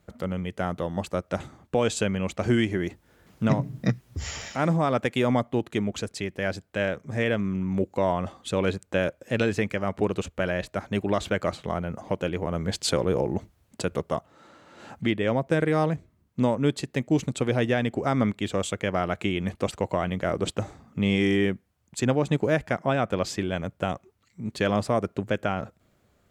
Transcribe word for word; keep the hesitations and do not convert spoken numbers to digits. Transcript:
näyttänyt mitään tuommoista, että pois se minusta, hyi hyi. No, N H L teki omat tutkimukset siitä ja sitten heidän mukaan se oli sitten edellisen kevään pudotuspeleistä, niin kuin Las Vegaslainen hotellihuone, mistä se oli ollut, se tota, videomateriaali. No nyt sitten Kuznetsovihan jäi niin kuin M M-kisoissa keväällä kiinni tuosta kokainin käytöstä, niin siinä voisi niin kuin ehkä ajatella silleen, että siellä on saatettu vetää